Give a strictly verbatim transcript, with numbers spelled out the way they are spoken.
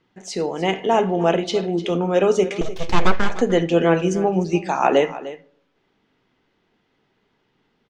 L'album ha ricevuto numerose critiche da parte del giornalismo musicale.